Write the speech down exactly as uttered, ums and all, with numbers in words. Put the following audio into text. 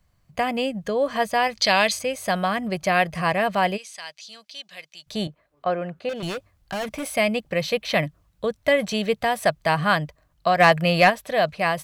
ने दो हज़ार चार से समान विचारधारा वाले साथियों की भर्ती की और उनके लिए अर्धसैनिक प्रशिक्षण, उत्तरजीविता सप्ताहांत और आग्नेयास्त्र अभ्यास